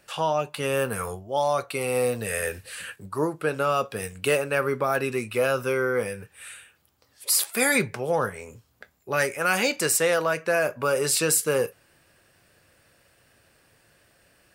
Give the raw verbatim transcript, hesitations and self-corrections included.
talking and walking and grouping up and getting everybody together, and it's very boring. Like, and I hate to say it like that, but it's just that